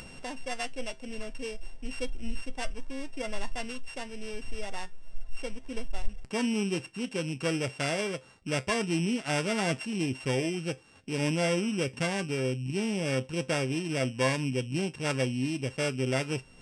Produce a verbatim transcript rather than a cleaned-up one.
Je pense que la communauté nous supporte beaucoup, puis on a la famille qui sont venus ici, alors c'est beaucoup le fun. Comme nous l'explique Nicole Lefebvre, la pandémie a ralenti les choses et on a eu le temps de bien préparer l'album, de bien travailler, de faire de la